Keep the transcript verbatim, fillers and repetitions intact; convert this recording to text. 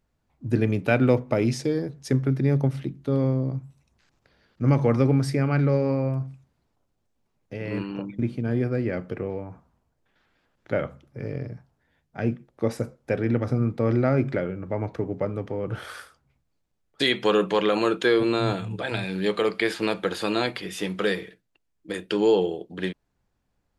delimitar los países, siempre han tenido conflictos. No me acuerdo cómo se llaman los, eh, los Mm, originarios de allá, pero claro, eh, hay cosas terribles pasando en todos lados y claro, nos vamos preocupando por... sí, por, por la muerte de una, bueno, yo creo que es una persona que siempre eh, tuvo